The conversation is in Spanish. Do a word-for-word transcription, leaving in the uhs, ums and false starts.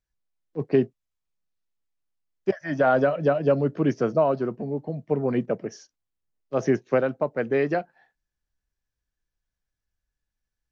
Ok, sí, sí, ya, ya, ya, ya muy puristas. No, yo lo pongo como por bonita, pues. Así fuera el papel de ella.